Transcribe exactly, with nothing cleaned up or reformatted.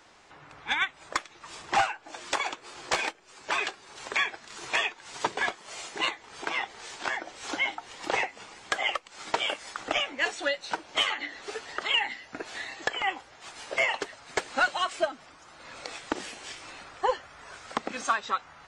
Gotta switch. Oh, awesome. Good side shot.